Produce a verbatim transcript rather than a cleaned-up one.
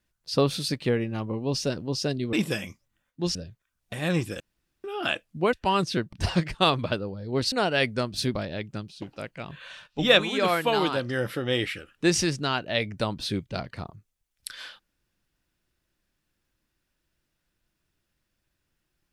Social security number. We'll send. We'll send you anything. We'll say anything. Not. We're sponsored dot com, by the way. We're not Egg Dump Soup by egg dump soup dot com. But yeah, we, we are forward not, them your information. This is not egg dump soup dot com.